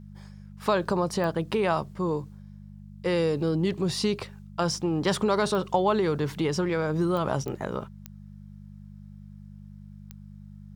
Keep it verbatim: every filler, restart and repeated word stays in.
folk kommer til at reagere på øh, noget nyt musik. Og sådan, jeg skulle nok også overleve det, fordi så ville jeg være videre og være sådan, altså...